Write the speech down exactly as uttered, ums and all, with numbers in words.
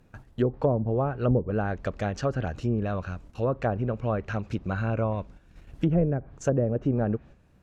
ยกกองเพราะว่าเราหมดเวลากับการเช่าสถานที่นี้แล้วครับเพราะว่าการที่น้องพลอยทำผิดมาห้ารอบพี่ให้นักแสดงและทีมงานทุก